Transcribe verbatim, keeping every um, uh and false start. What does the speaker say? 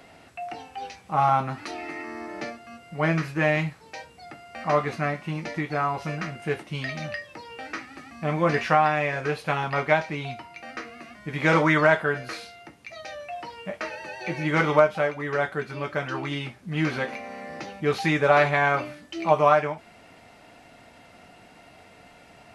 on Wednesday, August nineteenth, two thousand fifteen. And I'm going to try uh, this time. I've got the, if you go to Wii Records, if you go to the website Wii Records and look under Wii Music, you'll see that I have, although I don't